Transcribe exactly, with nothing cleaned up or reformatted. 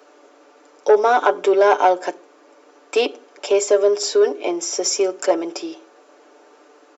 Omar Abdullah Al-Khatib, Kesavan Soon, and Cecil Clementi.